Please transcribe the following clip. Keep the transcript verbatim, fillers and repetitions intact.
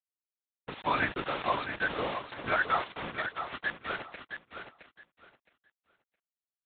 Falling to the falling to the back off, back off, back off.